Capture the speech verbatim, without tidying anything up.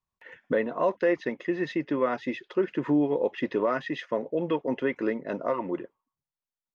Bijna altijd zijn crisissituaties terug te voeren op situaties van onderontwikkeling en armoede.